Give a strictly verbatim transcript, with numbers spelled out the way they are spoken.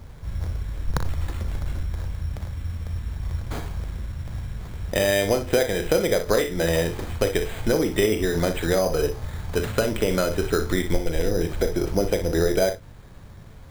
And one second, it suddenly got bright, man. It's like a snowy day here in Montreal, but it, the sun came out just for a brief moment. I never expected this. One second, I'll be right back.